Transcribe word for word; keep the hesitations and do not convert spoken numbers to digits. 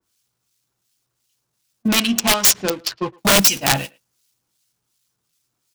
Many telescopes were pointed at it.